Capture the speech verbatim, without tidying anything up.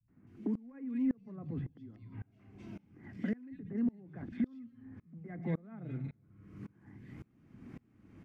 Uruguay unido por la posición. Realmente tenemos vocación de acordar